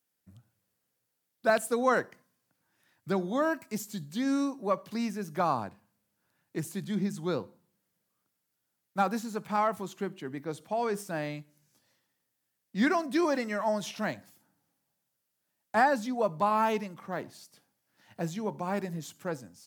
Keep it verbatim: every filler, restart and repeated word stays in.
That's the work. The work is to do what pleases God, is to do His will. Now, this is a powerful scripture because Paul is saying, you don't do it in your own strength. As you abide in Christ, as you abide in His presence,